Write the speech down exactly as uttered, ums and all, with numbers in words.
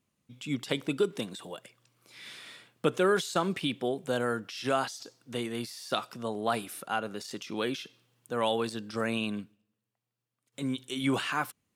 you take the good things away. But there are some people that are just, they, they suck the life out of the situation. They're always a drain. And you have